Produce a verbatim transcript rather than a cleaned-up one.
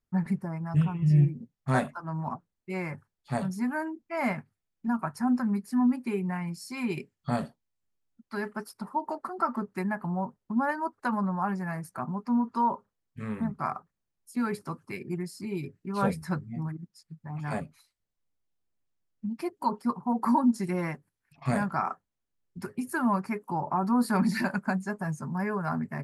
みたいなうん感じうんはい。だったのもあって、はい。自分で、なんかちゃんと道も見ていないし、はい。あとやっぱちょっと方向感覚ってなんかもう生まれ持ったものもあるじゃないですか。もともと、うん。なんか強い人っているし、弱そうい人ですね。もいるし、みたいな。はい。結構きょ方向音痴で、はい。なんか、どいつも結構、あ、どうしようみたいな感じだったんですよ。迷うな、みたい